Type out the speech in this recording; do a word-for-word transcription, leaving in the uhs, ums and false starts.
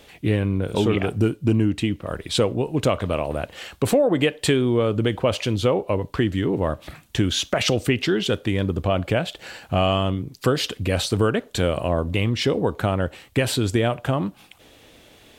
in oh, sort yeah. of the, the, the new Tea Party. So we'll, we'll talk about all that. Before we get to uh, the big questions, though, a preview of our two special features at the end of the podcast. Um, first, Guess the Verdict, uh, our game show where Connor guesses the outcome